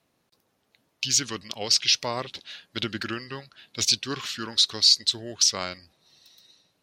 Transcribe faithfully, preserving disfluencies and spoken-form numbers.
Diese wurden ausgespart, mit der Begründung, dass die Durchführungskosten zu hoch seien.